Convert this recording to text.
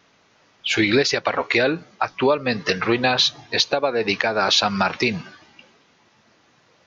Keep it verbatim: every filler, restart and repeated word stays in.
Su iglesia parroquial, actualmente en ruinas, estaba dedicada a San Martín.